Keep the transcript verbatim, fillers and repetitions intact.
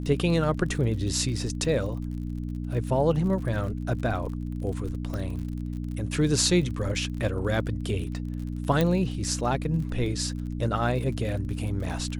Taking an opportunity to seize his tail, I followed him around about over the plain and through the sagebrush at a rapid gait. Finally, he slackened pace, and I again became master.